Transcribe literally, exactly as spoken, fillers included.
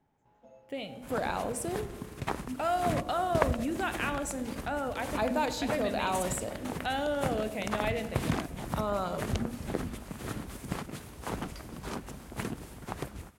Thing for Allison? Oh, oh, you thought Allison. Oh, I, think I thought she I killed Allison. Oh, okay. No, I didn't think that. Um.